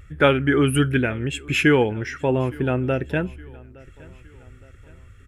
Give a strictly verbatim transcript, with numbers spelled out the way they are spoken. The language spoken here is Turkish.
Tekrar bir özür dilenmiş, bir şey olmuş falan filan derken